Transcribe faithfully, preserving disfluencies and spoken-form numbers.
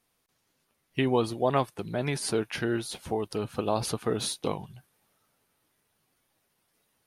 He was one of the many searchers for the Philosopher's Stone.